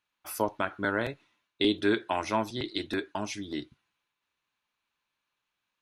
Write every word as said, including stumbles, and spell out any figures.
Fort McMurray et de en janvier et de en juillet.